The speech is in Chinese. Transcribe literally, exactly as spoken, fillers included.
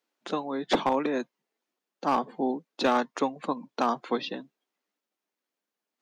赠为朝列大夫加中奉大夫衔。